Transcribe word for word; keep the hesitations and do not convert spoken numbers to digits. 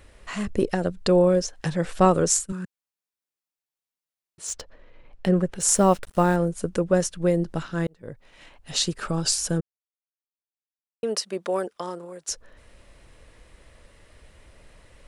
happy out of doors at her father's side, and with the soft violence of the west wind behind her as she crossed some, seemed to be borne onwards